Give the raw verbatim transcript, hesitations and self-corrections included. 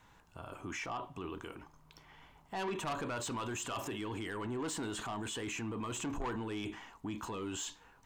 uh, who shot Blue Lagoon. And we talk about some other stuff that you'll hear when you listen to this conversation, but most importantly, we close